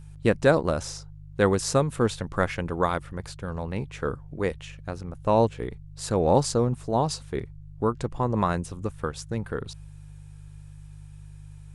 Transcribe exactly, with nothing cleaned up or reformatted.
Yet doubtless there was some first impression derived from external nature, which, as in mythology, so also in philosophy, worked upon the minds of the first thinkers.